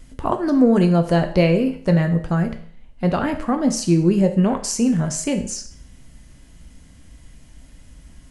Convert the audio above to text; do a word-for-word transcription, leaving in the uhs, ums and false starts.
"Upon the morning of that day," the man replied, "and I promise you we have not seen her since."